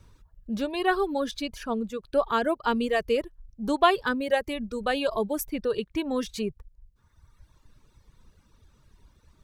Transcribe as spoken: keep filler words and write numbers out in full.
Jumeirah মসজিদ সংযুক্ত আরব আমিরাতের দুবাই আমিরাতের দুবাইয়ে অবস্থিত একটি মসজিদ।